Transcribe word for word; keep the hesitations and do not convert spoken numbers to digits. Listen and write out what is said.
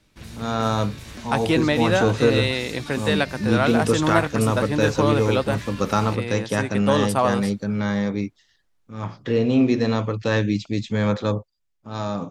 Uh, Aquí en Mérida, eh, enfrente de la catedral, hacen una representación del juego de pelota. Eh, así que todos los sábados. Training भी देना पड़ता है बीच बीच में, मतलब